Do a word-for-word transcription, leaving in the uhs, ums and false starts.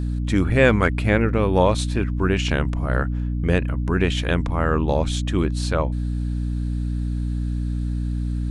To him, a Canada lost to the British Empire meant a British Empire lost to itself.